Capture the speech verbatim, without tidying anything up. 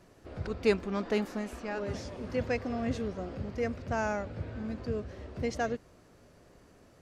O tempo não tem influenciado? Pois, o tempo é que não ajuda. O tempo está muito... tem estado...